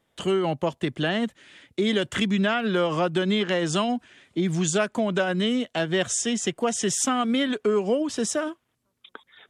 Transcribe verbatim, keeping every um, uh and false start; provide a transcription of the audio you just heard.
eux ont porté plainte et le tribunal leur a donné raison et vous a condamné à verser, c'est quoi, c'est cent mille euros, c'est ça?